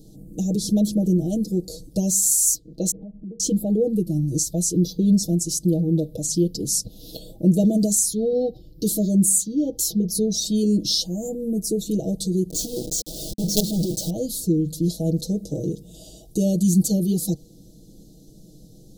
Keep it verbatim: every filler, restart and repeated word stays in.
habe ich manchmal den Eindruck, dass das ein bisschen verloren gegangen ist, was im frühen zwanzigsten Jahrhundert passiert ist. Und wenn man das so differenziert, mit so viel Charme, mit so viel Autorität, mit so viel Detail füllt wie Chaim Topol, der diesen Tewillah